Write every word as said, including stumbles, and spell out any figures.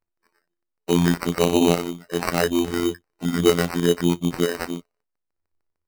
Um mich zu verhungern, entscheiden sie, die Überreste der Toten zu essen.